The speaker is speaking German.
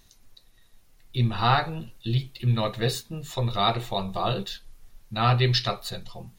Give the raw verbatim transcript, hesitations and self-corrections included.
Im Hagen liegt im Nordwesten von Radevormwald nahe dem Stadtzentrum.